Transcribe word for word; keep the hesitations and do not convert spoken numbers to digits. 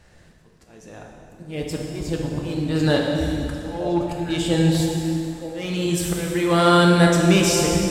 Yeah, it's a bit of a wind, isn't it? Cold conditions, beanies for everyone. That's a miss.